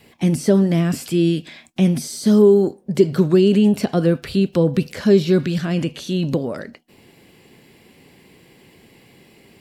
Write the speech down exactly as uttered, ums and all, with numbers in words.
and so nasty and so degrading to other people because you're behind a keyboard.